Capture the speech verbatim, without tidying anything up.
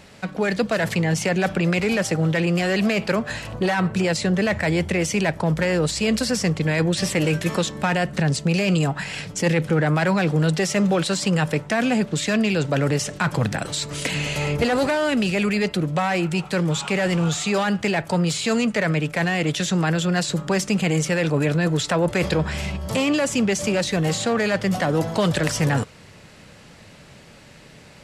Acuerdo para financiar la primera y la segunda línea del metro, la ampliación de la calle trece y la compra de doscientos sesenta y nueve buses eléctricos para Transmilenio. Se reprogramaron algunos desembolsos sin afectar la ejecución ni los valores acordados. El abogado de Miguel Uribe Turbay, Víctor Mosquera, denunció ante la Comisión Interamericana de Derechos Humanos una supuesta injerencia del gobierno de Gustavo Petro en las investigaciones sobre el atentado contra el senador.